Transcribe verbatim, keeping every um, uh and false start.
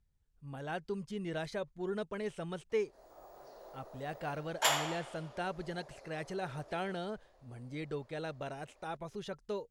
मला तुमची निराशा पूर्णपणे समजते. आपल्या कारवर आलेल्या संतापजनक स्क्रॅचला हाताळणं म्हणजे डोक्याला बराच ताप असू शकतो.